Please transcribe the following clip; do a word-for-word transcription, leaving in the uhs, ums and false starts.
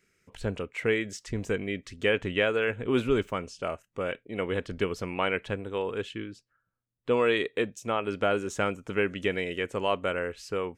potential trades, teams that need to get it together. It was really fun stuff, but, you know, we had to deal with some minor technical issues. Don't worry, it's not as bad as it sounds at the very beginning. It gets a lot better. So